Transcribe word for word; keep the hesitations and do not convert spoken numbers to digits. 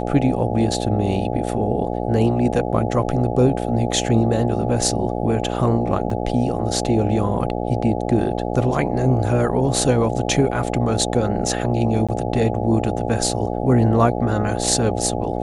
pretty obvious to me before, namely that by dropping the boat from the extreme end of the vessel, where it hung like the pea on the steel yard, he did good. The lightening her also of the two aftermost guns hanging over the dead wood of the vessel were in like manner serviceable.